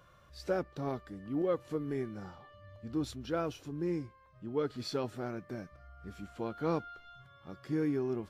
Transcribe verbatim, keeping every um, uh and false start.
Stop talking. You work for me now. You do some jobs for me, you work yourself out of debt. If you fuck up, I'll kill you, little